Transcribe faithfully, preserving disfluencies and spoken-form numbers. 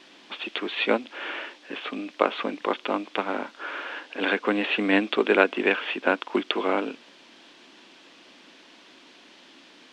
Constitución es un paso importante para el reconocimiento de la diversidad cultural.